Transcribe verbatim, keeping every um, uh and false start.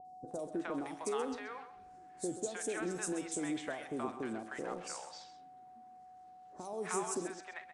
Tell people, Tell not, people to. not to. So just, so just at least make sure you thought through the prenuptials. How is How this going to